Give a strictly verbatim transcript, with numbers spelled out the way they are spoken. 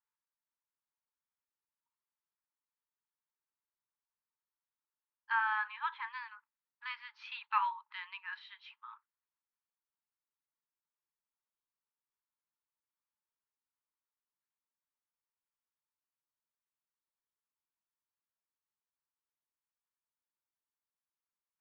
呃，你说前阵子类似气爆的那个事情吗？